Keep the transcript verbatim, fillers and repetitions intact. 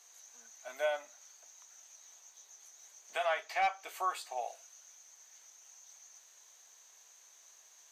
And then, then I tapped the first hole.